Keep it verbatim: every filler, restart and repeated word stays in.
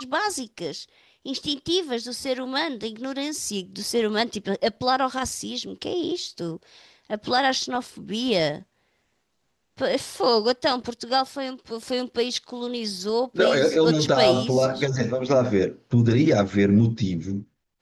básicas, instintivas do ser humano, da ignorância do ser humano, tipo apelar ao racismo, que é isto? Apelar à xenofobia. Fogo, então, Portugal foi um, foi um país que colonizou Não, países, ele não outros está a apelar, países. quer dizer, vamos lá ver. Poderia haver motivo